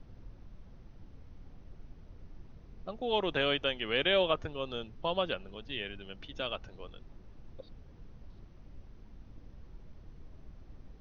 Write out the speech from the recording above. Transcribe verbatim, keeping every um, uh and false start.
한국어로 되어 있다는 게 외래어 같은 거는 포함하지 않는 거지? 예를 들면 피자 같은 거는.